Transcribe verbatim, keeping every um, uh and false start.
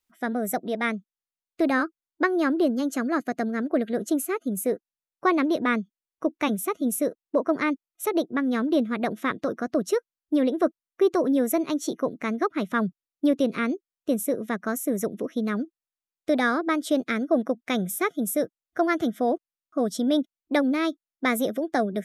và mở rộng địa bàn. Từ đó, băng nhóm Điền nhanh chóng lọt vào tầm ngắm của lực lượng trinh sát hình sự. Qua nắm địa bàn, Cục Cảnh sát hình sự, Bộ Công an xác định băng nhóm Điền hoạt động phạm tội có tổ chức, nhiều lĩnh vực, quy tụ nhiều dân anh chị cộng cán gốc Hải Phòng, nhiều tiền án, tiền sự và có sử dụng vũ khí nóng. Từ đó, ban chuyên án gồm Cục Cảnh sát hình sự, Công an thành phố Hồ Chí Minh, Đồng Nai, Bà Rịa Vũng Tàu được